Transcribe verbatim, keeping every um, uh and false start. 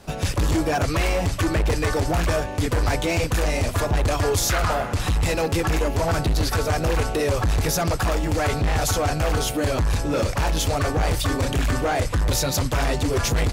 You got a man, you make a nigga wonder. You been my game plan for like the whole summer. And don't give me the wrong just cause I know the deal. Cause I'ma call you right now so I know it's real. Look, I just wanna wife you and do you right. But since I'm buying you a drink